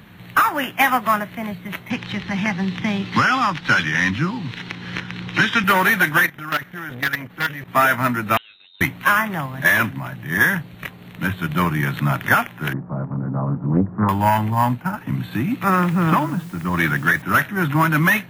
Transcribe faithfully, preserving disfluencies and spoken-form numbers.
Are we ever going to finish this picture, for heaven's sake? Well, I'll tell you, Angel. Mister Doty, the great director, is getting thirty-five hundred dollars a week. I know it. And, my dear, Mister Doty has not got thirty-five hundred dollars a week for a long, long time, see? Mm-hmm. So Mister Doty, the great director, is going to make